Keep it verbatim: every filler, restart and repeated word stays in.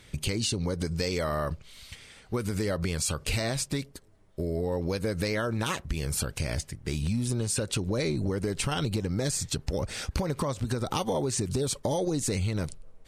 whether they are, whether they are being sarcastic or whether they are not being sarcastic. They use it in such a way where they're trying to get a message, a point, point across, because I've always said there's always a hint of